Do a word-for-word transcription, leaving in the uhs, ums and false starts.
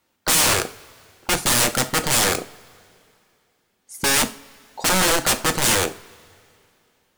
เก้าอาศัยกับผู้เฒ่าสิบคนเมืองกับผู้เฒ่า